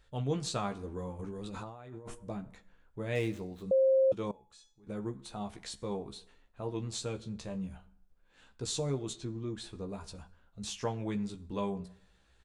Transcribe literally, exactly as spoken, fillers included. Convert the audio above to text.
On one side of the road rose a high, rough bank, where avils and oaks, with their roots half exposed, held uncertain tenure. The soil was too loose for the latter, and strong winds had blown.